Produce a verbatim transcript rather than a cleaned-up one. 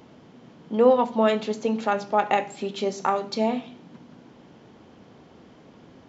Know of more interesting transport app features out there?